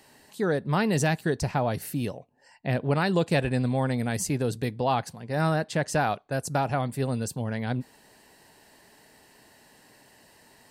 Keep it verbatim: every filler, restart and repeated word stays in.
accurate. Mine is accurate to how I feel. And when I look at it in the morning and I see those big blocks, I'm like, oh, that checks out. That's about how I'm feeling this morning. I'm